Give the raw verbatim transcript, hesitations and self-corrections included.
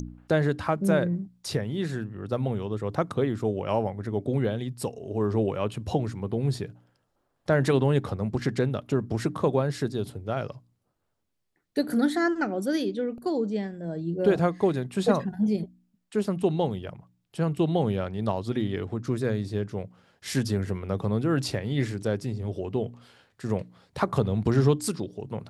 但是他在潜意识，比如在梦游的时候，他可以说我要往这个公园里走，或者说我要去碰什么东西，但是这个东西可能不是真的，就是不是客观世界存在的。对，可能是他脑子里就是构建的一个，对，他构建就像场景，就像做梦一样嘛，就像做梦一样，你脑子里也会出现一些这种事情什么的，可能就是潜意识在进行活动。这种它可能不是说自主活动，